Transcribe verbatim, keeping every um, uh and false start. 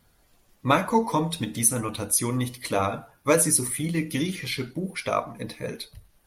Marco kommt mit dieser Notation nicht klar, weil sie so viele griechische Buchstaben enthält.